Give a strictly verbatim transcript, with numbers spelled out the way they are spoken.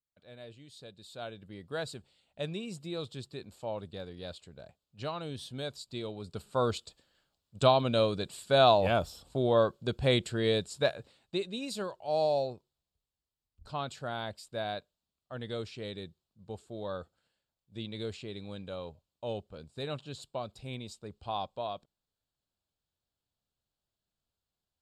and as you said, decided to be aggressive. And these deals just didn't fall together yesterday. Jonnu Smith's deal was the first domino that fell yes. for the Patriots. That th- These are all contracts that are negotiated before the negotiating window opens. They don't just spontaneously pop up.